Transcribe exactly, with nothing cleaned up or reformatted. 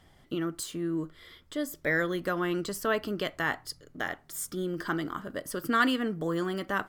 you know, to just barely going, just so I can get that that steam coming off of it. So it's not even boiling at that